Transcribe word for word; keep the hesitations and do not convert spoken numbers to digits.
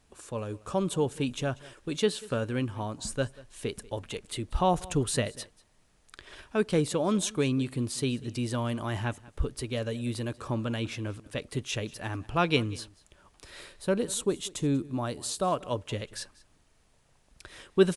Follow Contour feature, which has further enhanced the Fit Object to Path toolset. Okay, so on screen you can see the design I have put together using a combination of vectored shapes and plugins. So let's switch to my start objects. With the